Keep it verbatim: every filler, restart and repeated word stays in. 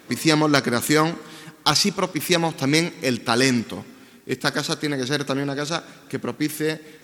propiciamos la creación, así propiciamos también el talento. Esta casa tiene que ser también una casa que propicie